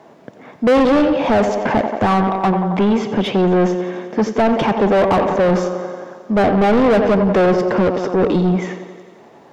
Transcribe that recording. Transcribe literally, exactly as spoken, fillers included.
Beijing has cracked down on these purchases to stem capital outflows, but many reckon those curbs will ease.